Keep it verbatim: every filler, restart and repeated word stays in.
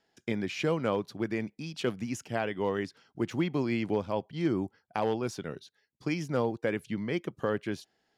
in the show notes within each of these categories, which we believe will help you, our listeners. Please note that if you make a purchase